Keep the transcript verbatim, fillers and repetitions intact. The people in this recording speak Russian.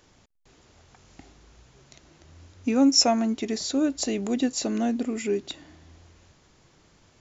и он сам интересуется и будет со мной дружить